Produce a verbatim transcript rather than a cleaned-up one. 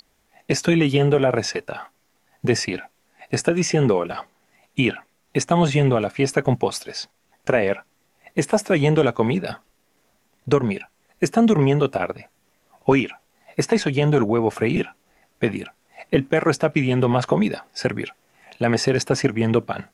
Estoy leyendo la receta. Decir. Está diciendo hola. Ir. Estamos yendo a la fiesta con postres. Traer. Estás trayendo la comida. Dormir. Están durmiendo tarde. Oír. Estáis oyendo el huevo freír. Pedir. El perro está pidiendo más comida. Servir. La mesera está sirviendo pan.